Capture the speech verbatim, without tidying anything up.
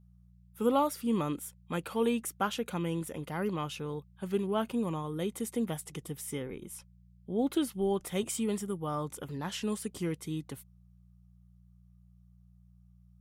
For the last few months, my colleagues Basha Cummings and Gary Marshall have been working on our latest investigative series. Walter's War takes you into the worlds of national security, defense,